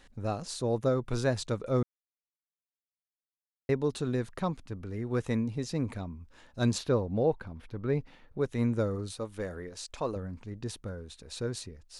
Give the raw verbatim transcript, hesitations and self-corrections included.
Thus, although possessed of own, able to live comfortably within his income, and still more comfortably within those of various tolerantly disposed associates.